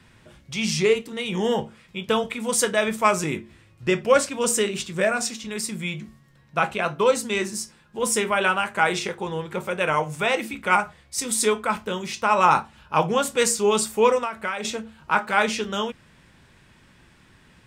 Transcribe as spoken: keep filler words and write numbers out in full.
De jeito nenhum. Então o que você deve fazer? Depois que você estiver assistindo esse vídeo, daqui a dois meses, você vai lá na Caixa Econômica Federal verificar se o seu cartão está lá. Algumas pessoas foram na Caixa, a Caixa não